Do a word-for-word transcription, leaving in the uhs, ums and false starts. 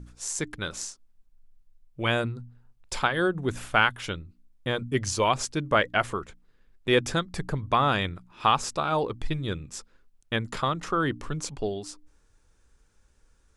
sickness. When, tired with faction and exhausted by effort, they attempt to combine hostile opinions and contrary principles,